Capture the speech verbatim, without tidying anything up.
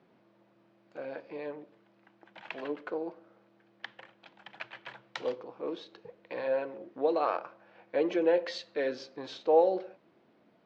uh, and local localhost, and voila, Nginx is installed.